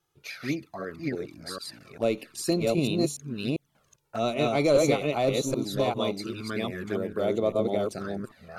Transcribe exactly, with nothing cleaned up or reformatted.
treat our employees like Centene's. Uh, and uh, I gotta say, I absolutely love my team. My manager, I brag about that guy from